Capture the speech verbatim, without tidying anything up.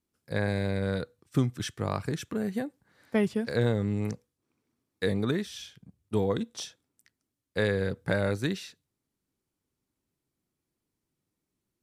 äh, fünf Sprachen sprechen. Welche? Ähm, Englisch, Deutsch, äh, Persisch,